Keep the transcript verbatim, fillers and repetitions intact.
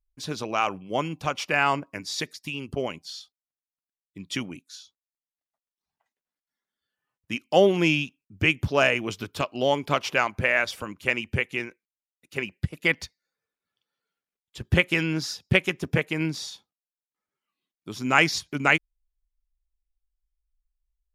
has allowed one touchdown and sixteen points in two weeks. The only big play was the t- long touchdown pass from Kenny Pickett, Kenny Pickett to Pickens, Pickett to Pickens. It was a nice, nice.